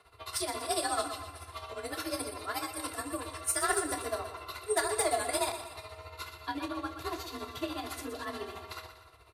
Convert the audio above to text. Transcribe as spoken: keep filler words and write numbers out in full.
じゃねえよ。俺の部屋でもああやって感動があるんだけど、なんだよね。あれは私の敬愛するアニメ。